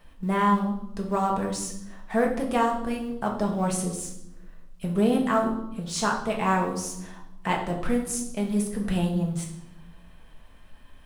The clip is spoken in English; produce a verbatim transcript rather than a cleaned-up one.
Now the robbers heard the galloping of the horses, and ran out and shot their arrows at the prince and his companions.